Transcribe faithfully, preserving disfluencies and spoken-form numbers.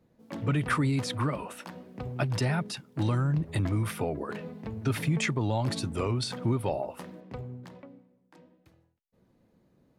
but it creates growth. Adapt, learn, and move forward. The future belongs to those who evolve.